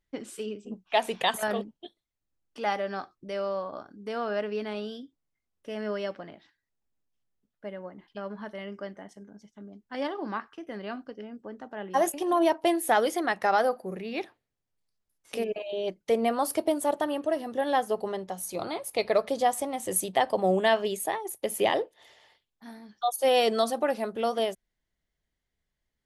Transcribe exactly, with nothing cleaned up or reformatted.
Sí, sí. Casi casco. No, claro, no, debo, debo ver bien ahí qué me voy a poner. Pero bueno, lo vamos a tener en cuenta eso entonces también. ¿Hay algo más que tendríamos que tener en cuenta para el viaje? ¿Sabes que no había pensado y se me acaba de ocurrir? Sí. Que tenemos que pensar también, por ejemplo, en las documentaciones, que creo que ya se necesita como una visa especial. Ah, No sé, no sé, por ejemplo, de